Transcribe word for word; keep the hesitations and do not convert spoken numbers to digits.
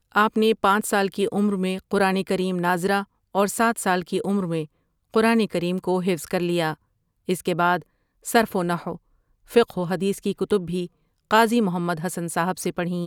آپ نے پانچ سال کی عمر میں قرآن کریم ناظرہ اور سات سال کی عمر میں قرآن کریم کو حفظ کر لیا اس کے بعد صرف و نحو، فقہ و حدیث کی کتب بھی قاضی محمد حسن صاحب سے پڑھیں۔